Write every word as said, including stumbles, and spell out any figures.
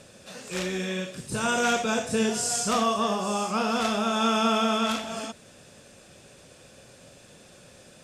اقتربت الساعة